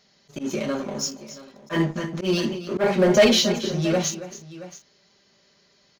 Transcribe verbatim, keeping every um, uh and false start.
anesthesia in animals. And the recommendations that the U S